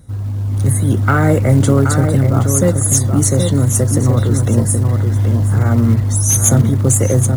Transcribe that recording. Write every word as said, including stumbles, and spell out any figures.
You see, I enjoy talking I about enjoy sex, talking about researching on sex and all those things. And all those things. Um, some people say it's